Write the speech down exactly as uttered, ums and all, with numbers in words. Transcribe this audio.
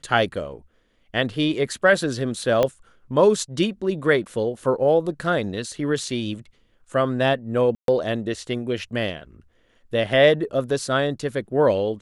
Tycho, and he expresses himself most deeply grateful for all the kindness he received from that noble and distinguished man, the head of the scientific world